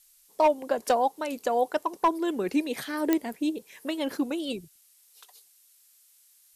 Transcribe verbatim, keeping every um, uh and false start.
ต้มกับโจ๊กไม่โจ๊กก็ต้องต้มเลือดหมูที่มีข้าวด้วยนะพี่ไม่งั้นคือไม่อิ่ม